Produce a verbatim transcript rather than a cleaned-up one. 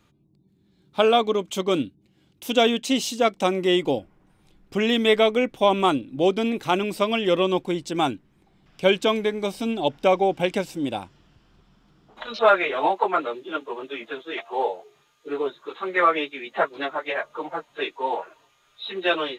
한라그룹 측은 투자 유치 시작 단계이고 분리 매각을 포함한 모든 가능성을 열어놓고 있지만 결정된 것은 없다고 밝혔습니다. 순수하게 영업권만 넘기는 부분도 있을 수 있고, 그리고 그 상대방에게 위탁 운영하게끔 할 수도 있고, 심지어는